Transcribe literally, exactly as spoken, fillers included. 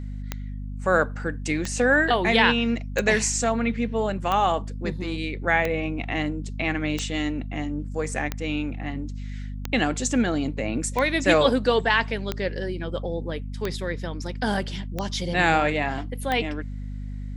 for a producer. Oh, I yeah. mean, there's so many people involved with mm-hmm. the writing and animation and voice acting and, you know, just a million things. Or even so, people who go back and look at, uh, you know, the old like Toy Story films, like, oh, I can't watch it anymore. Oh, yeah. It's like, yeah.